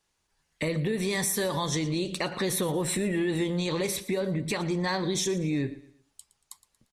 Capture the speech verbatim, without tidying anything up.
Elle devient sœur Angélique après son refus de devenir l'espionne du cardinal Richelieu.